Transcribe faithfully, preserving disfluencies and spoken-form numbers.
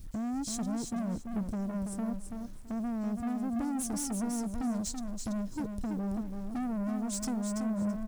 I should have not prepared before, although I've never been so severely punished, but I hope, however, you will never still stand.